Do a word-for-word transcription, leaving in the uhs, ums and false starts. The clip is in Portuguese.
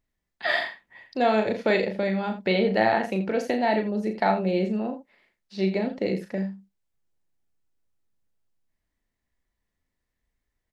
Não, foi, foi uma perda, assim, pro cenário musical mesmo, gigantesca.